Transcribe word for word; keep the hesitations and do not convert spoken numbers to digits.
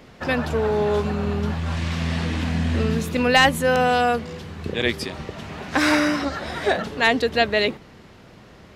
Pentru stimulează erecția. N-am nicio treabă erecție.